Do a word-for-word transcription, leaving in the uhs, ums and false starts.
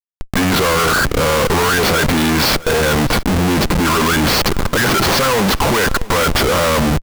these are uh, erroneous I Ps and need to be released. I guess it sounds quick, but um,